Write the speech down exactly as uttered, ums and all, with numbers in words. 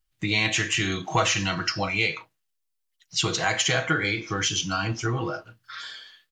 the answer to question number twenty-eight. So it's Acts chapter eight, verses nine through eleven.